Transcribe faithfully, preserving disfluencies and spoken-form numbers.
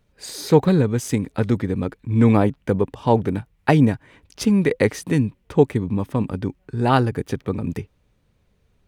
ꯁꯣꯛꯍꯜꯂꯕꯁꯤꯡ ꯑꯗꯨꯒꯤꯗꯃꯛ ꯅꯨꯡꯉꯥꯏꯇꯕ ꯐꯥꯎꯗꯅ ꯑꯩꯅ ꯆꯤꯡꯗ ꯑꯦꯛꯁꯤꯗꯦꯟꯠ ꯊꯣꯛꯈꯤꯕ ꯃꯐꯝ ꯑꯗꯨ ꯂꯥꯜꯂꯒ ꯆꯠꯄ ꯉꯝꯗꯦ꯫